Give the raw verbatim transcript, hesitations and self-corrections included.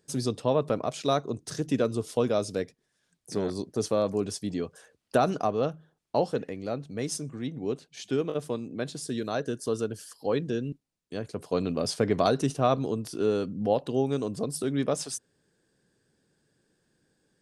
wie so ein Torwart beim Abschlag und tritt die dann so Vollgas weg. So, ja. so das war wohl das Video. Dann aber, auch in England, Mason Greenwood, Stürmer von Manchester United, soll seine Freundin, ja, ich glaube Freundin war es, vergewaltigt haben und äh, Morddrohungen und sonst irgendwie was.